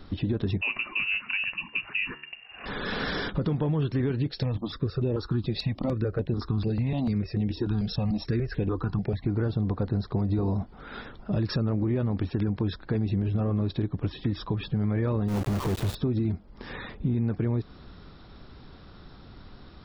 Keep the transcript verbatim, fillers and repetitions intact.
Речь идет о О том, поможет ли вердикт Страсбургского суда раскрытию всей правды о катынском злодеянии, мы сегодня беседуем с Анной Ставицкой, адвокатом польских граждан по катынскому делу, Александром Гурьяновым, председателем Польской комиссии Международного историко-просветительского общества «Мемориал». Они находятся в студии и на прямой